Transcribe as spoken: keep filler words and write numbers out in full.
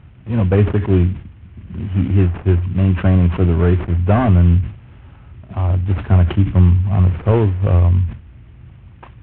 you know, basically he, his his main training for the race is done, and uh, just kind of keep him on his toes. Um,